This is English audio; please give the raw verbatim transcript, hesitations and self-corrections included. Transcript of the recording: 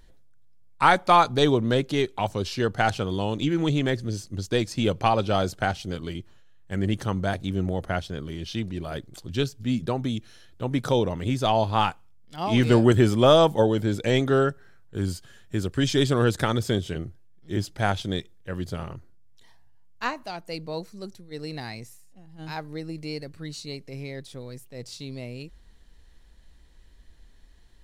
I thought they would make it off of sheer passion alone. Even when he makes mis- mistakes, he apologized passionately, and then he come back even more passionately. And she'd be like, "Just be, don't be, don't be cold on me." He's all hot, oh, either yeah. with his love or with his anger, his his appreciation or his condescension. Is passionate every time. I thought they both looked really nice. Uh-huh. I really did appreciate the hair choice that she made.